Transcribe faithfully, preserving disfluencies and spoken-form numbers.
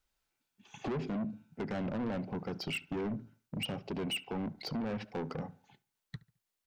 Griffin begann Online-Poker zu spielen und schaffte den Sprung zum Live-Poker.